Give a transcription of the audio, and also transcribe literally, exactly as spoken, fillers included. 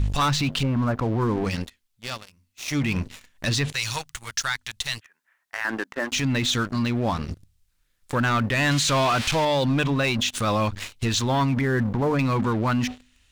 Posse came like a whirlwind, yelling, shooting, as if they hoped to attract attention, and attention they certainly won. For now Dan saw a tall, middle-aged fellow, his long beard blowing over one